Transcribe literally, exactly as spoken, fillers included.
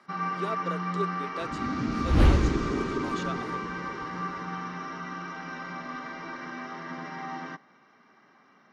या प्रत्येक बेटाची स्वतःची बोली भाषा आहे.